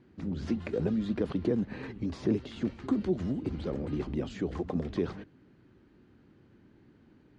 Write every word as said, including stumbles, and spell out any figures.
Musique, la musique africaine, une sélection que pour vous, et nous allons lire bien sûr vos commentaires.